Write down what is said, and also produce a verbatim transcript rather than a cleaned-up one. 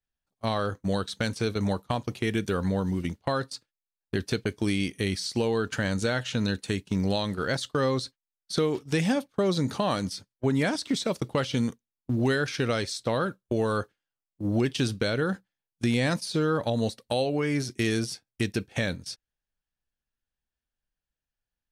are more expensive and more complicated. There are more moving parts. They're typically a slower transaction. They're taking longer escrows. So they have pros and cons. When you ask yourself the question, where should I start or which is better? The answer almost always is it depends.